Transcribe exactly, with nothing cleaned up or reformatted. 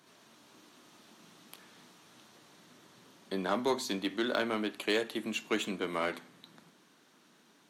In Hamburg sind die Mülleimer mit kreativen Sprüchen bemalt.